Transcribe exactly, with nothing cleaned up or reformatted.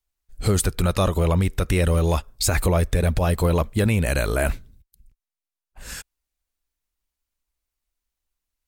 höystettynä tarkoilla mittatiedoilla, sähkölaitteiden paikoilla ja niin edelleen.